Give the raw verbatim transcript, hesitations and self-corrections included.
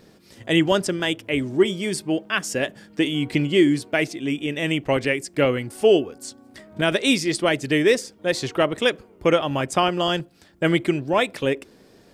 And you want to make a reusable asset that you can use basically in any project going forwards. Now the easiest way to do this, let's just grab a clip, put it on my timeline, then we can right click